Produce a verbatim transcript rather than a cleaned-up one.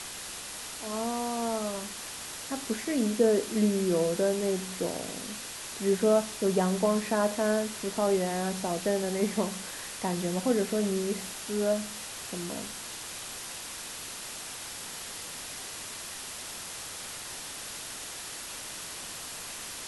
哦，它不是一个旅游的那种，比如说有阳光、沙滩、葡萄园啊、小镇的那种感觉吗？或者说尼斯什么？